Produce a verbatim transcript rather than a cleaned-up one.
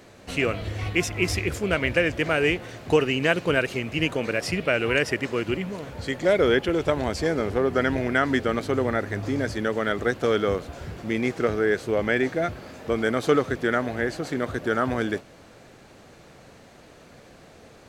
¿Es, es, ¿Es fundamental el tema de coordinar con Argentina y con Brasil para lograr ese tipo de turismo? Sí, claro, de hecho lo estamos haciendo. Nosotros tenemos un ámbito no solo con Argentina, sino con el resto de los ministros de Sudamérica, donde no solo gestionamos eso, sino gestionamos el destino.